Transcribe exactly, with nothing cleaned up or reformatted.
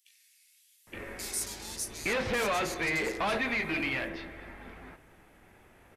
इस वास्ते अज की दुनिया च